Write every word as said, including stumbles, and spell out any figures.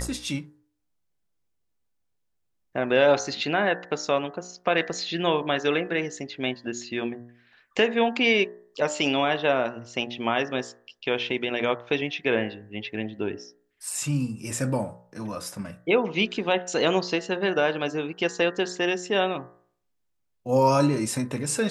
Assisti. Caramba, eu assisti na época só, nunca parei pra assistir de novo, mas eu lembrei recentemente desse filme. Teve um que, assim, não é já recente mais, mas que eu achei bem legal, que foi Gente Grande, Gente Grande dois. Sim, esse é bom. Eu gosto também. Eu vi que vai, eu não sei se é verdade, mas eu vi que ia sair o terceiro esse ano. Olha, isso é interessante.